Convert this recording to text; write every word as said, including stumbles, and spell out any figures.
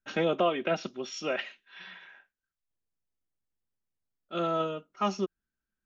很有道理，但是不是哎。呃，它是